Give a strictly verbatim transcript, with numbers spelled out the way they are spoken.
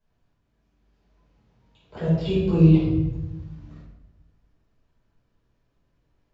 протри пыль